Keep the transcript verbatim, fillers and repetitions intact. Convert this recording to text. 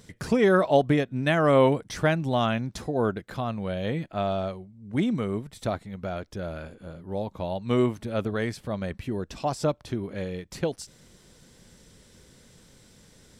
Clear, albeit narrow, trend line toward Conway. Uh, we moved, talking about uh, uh, roll call, moved uh, the race from a pure toss-up to a tilt